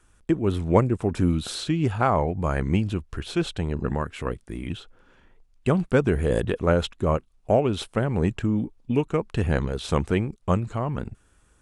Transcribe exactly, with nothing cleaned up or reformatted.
It was wonderful to see how, by means of persisting in remarks like these, young Featherhead at last got all his family to look up to him as something uncommon.